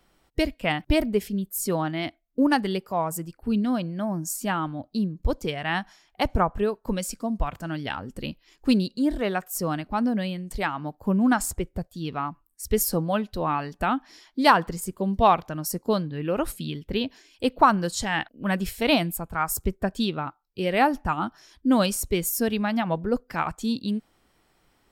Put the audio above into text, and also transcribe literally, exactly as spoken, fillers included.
Perché, per definizione, una delle cose di cui noi non siamo in potere è proprio come si comportano gli altri. Quindi in relazione, quando noi entriamo con un'aspettativa spesso molto alta, gli altri si comportano secondo i loro filtri e quando c'è una differenza tra aspettativa e realtà, noi spesso rimaniamo bloccati in